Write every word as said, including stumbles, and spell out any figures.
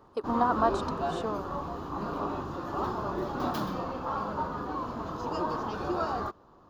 It were not much to be sure.